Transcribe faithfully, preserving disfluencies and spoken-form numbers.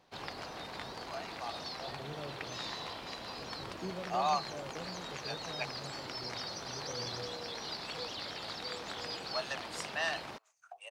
اه ولا بيبسي مان